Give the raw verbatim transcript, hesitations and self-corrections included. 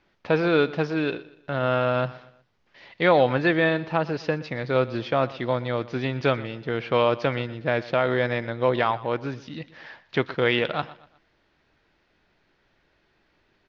它是它是呃，因为我们这边它是申请的时候只需要提供你有资金证明，就是说证明你在十二个月内能够养活自己就可以了。